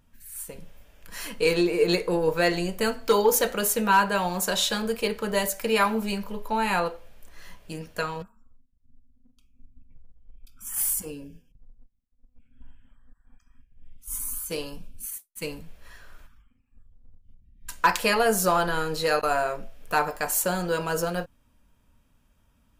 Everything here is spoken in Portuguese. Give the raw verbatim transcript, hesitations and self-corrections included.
Sim. Ele, ele, o velhinho tentou se aproximar da onça achando que ele pudesse criar um vínculo com ela. Então, sim, sim, sim. Aquela zona onde ela estava caçando é uma zona